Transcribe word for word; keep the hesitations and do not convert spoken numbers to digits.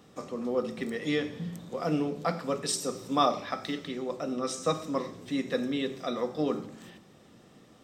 والمواد الكيميائية، وأنه أكبر استثمار حقيقي هو أن نستثمر في تنمية العقول